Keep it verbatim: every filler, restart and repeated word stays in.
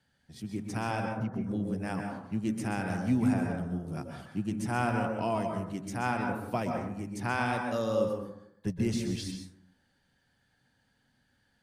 You get tired of people moving out. You get tired of you having to move out. You get tired of arguing. You get tired of the fight. You get tired of the disrespect.